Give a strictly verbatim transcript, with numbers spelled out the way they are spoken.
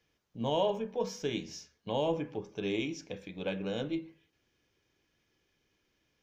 nove por seis. nove por três, que é a figura grande.